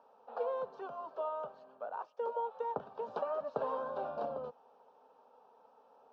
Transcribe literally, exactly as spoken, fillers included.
Get too far, but I still want that. Your satisfaction.